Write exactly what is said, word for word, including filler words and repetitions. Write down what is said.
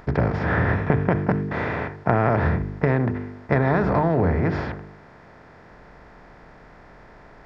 It does. uh, and, and as always,